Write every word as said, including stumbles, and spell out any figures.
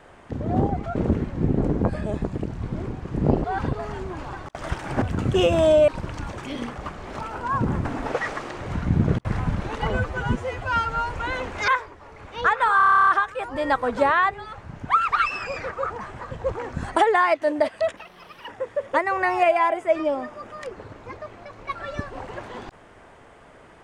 Okay. Ano? Hakit din ako dyan. Wala, itong anong nangyayari sa inyo?